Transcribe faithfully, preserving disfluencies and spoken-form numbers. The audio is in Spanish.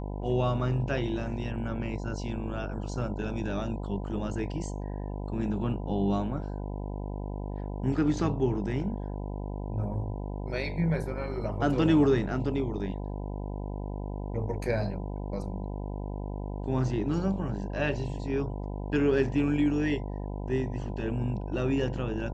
Obama en Tailandia en una mesa así en una- un restaurante de la mitad de Bangkok, lo más X, comiendo con Obama. ¿Nunca he visto a Bourdain? No. Maybe me suena la foto de Anthony Obama. Bourdain, Anthony Bourdain. ¿Pero por qué año? ¿Qué pasó? ¿Cómo así? No, no lo conoces. Ah, él se suicidó. Pero él tiene un libro de, de disfrutar el mundo, la vida a través de la